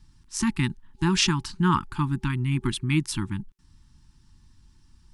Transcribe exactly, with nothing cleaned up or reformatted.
Second, thou shalt not covet thy neighbor's maidservant.